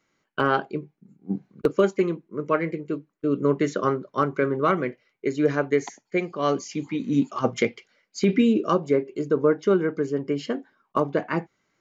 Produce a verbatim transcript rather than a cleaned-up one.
Uh, the first thing, important thing to, to notice on on-prem environment is you have this thing called C P E object. C P E object is the virtual representation of the act